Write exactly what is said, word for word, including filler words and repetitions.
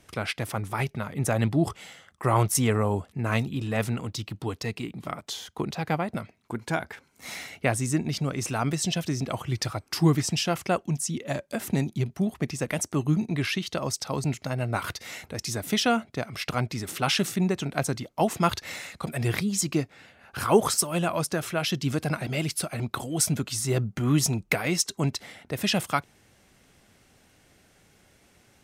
Stefan Weidner in seinem Buch Ground Zero, neun elf und die Geburt der Gegenwart. Guten Tag, Herr Weidner. Guten Tag. Ja, Sie sind nicht nur Islamwissenschaftler, Sie sind auch Literaturwissenschaftler und Sie eröffnen Ihr Buch mit dieser ganz berühmten Geschichte aus Tausend und einer Nacht. Da ist dieser Fischer, der am Strand diese Flasche findet und als er die aufmacht, kommt eine riesige Rauchsäule aus der Flasche, die wird dann allmählich zu einem großen, wirklich sehr bösen Geist und der Fischer fragt,